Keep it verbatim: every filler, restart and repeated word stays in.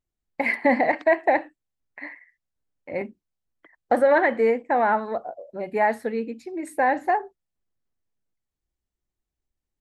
Evet. O zaman hadi tamam. Diğer soruya geçeyim mi istersen?